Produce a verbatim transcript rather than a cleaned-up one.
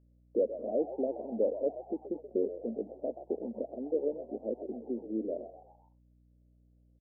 Der Preis lag an der Ostküste und umfasste unter anderem die Halbinsel Jela.